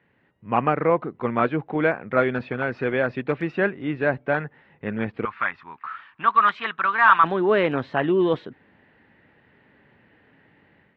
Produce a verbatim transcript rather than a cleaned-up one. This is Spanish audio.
Mamá Rock con mayúscula, Radio Nacional C B A Sitio Oficial, y ya están en nuestro Facebook. No conocía el programa, muy bueno, saludos.